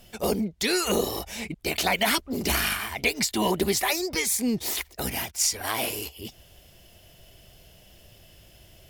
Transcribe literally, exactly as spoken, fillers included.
Und du, der kleine Happen da, denkst du, du bist ein Bissen oder zwei?